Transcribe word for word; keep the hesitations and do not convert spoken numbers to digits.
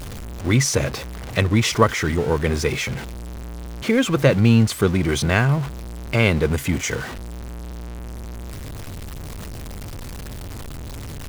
reset, and restructure your organization. Here's what that means for leaders now and in the future.